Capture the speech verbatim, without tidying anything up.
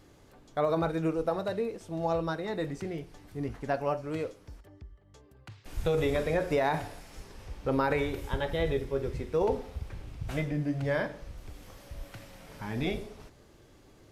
Kalau kamar tidur utama tadi semua lemarinya ada di sini. Ini kita keluar dulu yuk. Tuh diingat-ingat ya. Lemari anaknya ada di pojok situ. Ini dindingnya. Nah ini